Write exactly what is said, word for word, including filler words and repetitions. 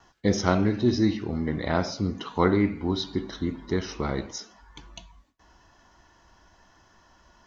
Es handelte sich um den ersten Trolleybusbetrieb der Schweiz.